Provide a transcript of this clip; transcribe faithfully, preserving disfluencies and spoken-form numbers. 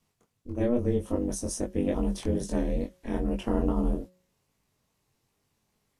They would leave for Mississippi on a Tuesday and return on a